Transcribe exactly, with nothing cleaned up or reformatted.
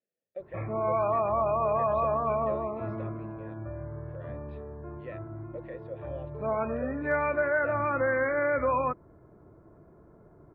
Okay, let's do it. Correct. Yeah. Okay, so how often?